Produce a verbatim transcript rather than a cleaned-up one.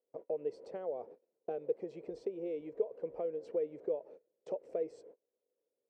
on this tower, um, because you can see here you've got components where you've got top face